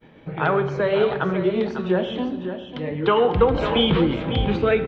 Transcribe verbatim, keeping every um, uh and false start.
I would say, I'm gonna give you a suggestion. Don't don't speed read. Just like